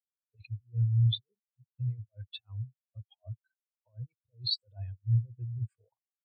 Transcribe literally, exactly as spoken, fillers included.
It can be a museum, a nearby town, a park, or any place that I have never been before.